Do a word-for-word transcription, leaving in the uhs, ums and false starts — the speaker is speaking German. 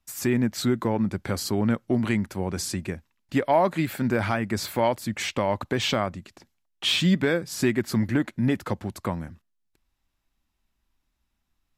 Szene zugeordnete Personen umringt worden seien. Die Angreifenden haben das Fahrzeug stark beschädigt. Die Scheiben seien zum Glück nicht kaputt gegangen.